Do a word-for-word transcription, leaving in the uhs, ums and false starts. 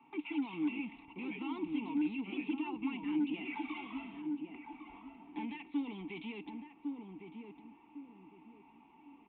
Dancing on me? You're dancing on me? You hit it out of my hand, yes. And that's all on video. And that's all on video.